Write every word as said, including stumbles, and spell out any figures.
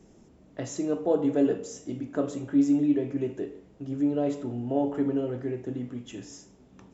As Singapore develops it becomes increasingly regulated giving rise to more criminal regulatory breaches